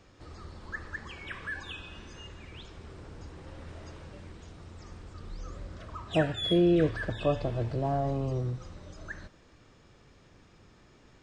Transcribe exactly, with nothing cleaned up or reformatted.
הרפי את כפות הרגליים,